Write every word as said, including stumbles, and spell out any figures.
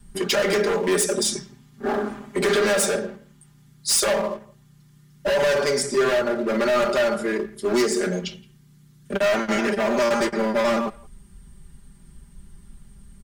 If you try to get out base of this, you get what I say? So, all my things stay around and I don't have time for, for waste energy. You know what I mean? If I'm going to go on,